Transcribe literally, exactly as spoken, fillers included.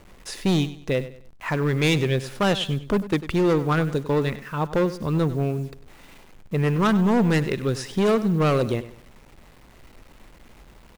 feet that had remained in his flesh, and put the peel of one of the golden apples on the wound, and in one moment it was healed and well again.